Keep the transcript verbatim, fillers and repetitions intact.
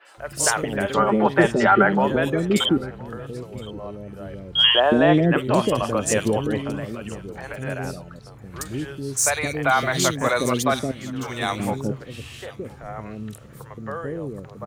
Nem a potenciál megvan bennünk. Jelenleg nem tartanak azért ott, mint a legnagyobb federálok. Szerintem, és akkor ez most nagy csúnyán fog.